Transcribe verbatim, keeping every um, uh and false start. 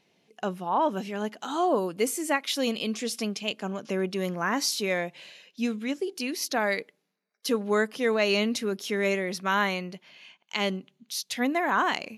evolve, if you're like, oh, this is actually an interesting take on what they were doing last year, you really do start to work your way into a curator's mind and just turn their eye